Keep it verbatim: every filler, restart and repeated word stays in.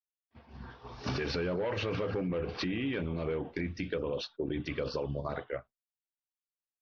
Des de llavors es va convertir en una veu crítica de les polítiques del monarca.